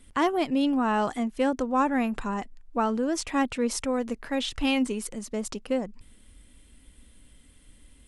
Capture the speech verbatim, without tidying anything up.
I went meanwhile and filled the watering pot, while Louis tried to restore the crushed pansies as best he could.